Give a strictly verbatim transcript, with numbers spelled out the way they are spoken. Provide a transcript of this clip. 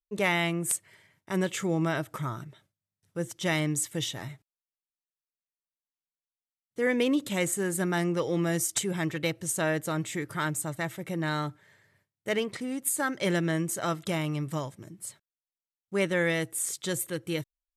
Gangs and the Trauma of Crime, with James Fisher. There are many cases among the almost two hundred episodes on True Crime South Africa now that include some elements of gang involvement. Whether it's just that the